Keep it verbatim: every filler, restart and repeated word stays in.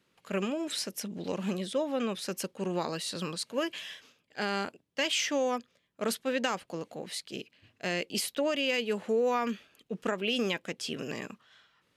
в Криму, все це було організовано, все це курувалося з Москви. Те, що розповідав Куликовський, історія його управління Катівнею,